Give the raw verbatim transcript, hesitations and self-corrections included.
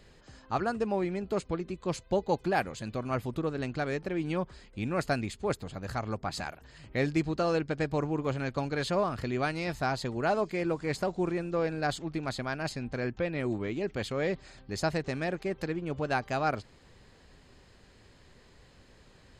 Hablan de movimientos políticos poco claros en torno al futuro del enclave de Treviño y no están dispuestos a dejarlo pasar. El diputado del P P por Burgos en el Congreso, Ángel Ibáñez, ha asegurado que lo que está ocurriendo en las últimas semanas entre el P N V y el P S O E les hace temer que Treviño pueda acabar